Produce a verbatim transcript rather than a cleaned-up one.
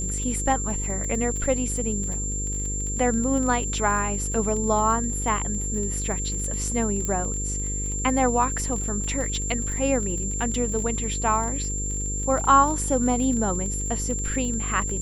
he spent with her in her pretty sitting room, their moonlight drives over lawn, satin-smooth stretches of snowy roads, and their walks home from church and prayer meeting under the winter stars, were all so many moments of supreme happiness.